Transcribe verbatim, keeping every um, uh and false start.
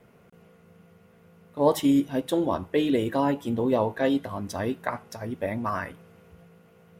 嗰次喺中環卑利街見到有雞蛋仔格仔餅賣